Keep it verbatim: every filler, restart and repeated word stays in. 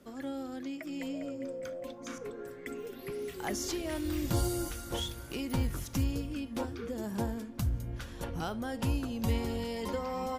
Ascian bush irifti badahan hamagi medo